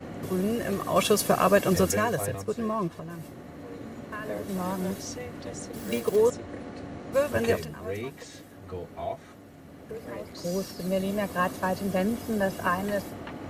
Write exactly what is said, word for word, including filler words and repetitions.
Grünen im Ausschuss für Arbeit und Soziales sitzt. Guten Morgen, Frau Lang. Hallo, guten Morgen. Wie groß, wenn Sie auf den Arbeitsmarkt groß? Wir leben ja gerade zwei Tendenzen. Das eine ist